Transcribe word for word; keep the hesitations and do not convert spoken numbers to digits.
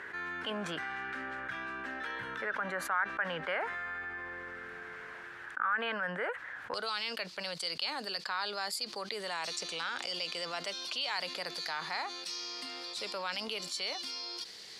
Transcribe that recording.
இஞ்சி இதை கொஞ்சம் சாட் பண்ணிவிட்டு, ஆனியன் வந்து ஒரு ஆனியன் கட் பண்ணி வச்சுருக்கேன், அதில் கால்வாசி போட்டு இதில் அரைச்சிக்கலாம். இதில் இதை வதக்கி அரைக்கிறதுக்காக. ஸோ இப்போ வணங்கிடுச்சு.